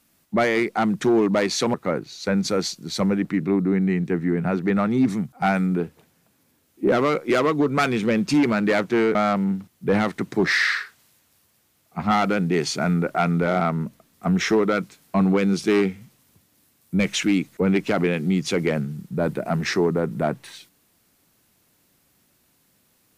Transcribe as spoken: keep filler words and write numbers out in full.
by, I'm told by some workers, since us, some of the people who are doing the interviewing, has been uneven. And you have a, you have a good management team, and they have to, um, they have to push hard on this. And, and um, I'm sure that on Wednesday next week, when the cabinet meets again, that I'm sure that that